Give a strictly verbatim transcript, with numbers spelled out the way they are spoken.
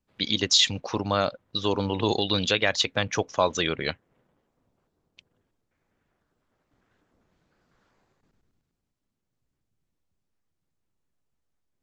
bir iletişim kurma zorunluluğu olunca gerçekten çok fazla yoruyor.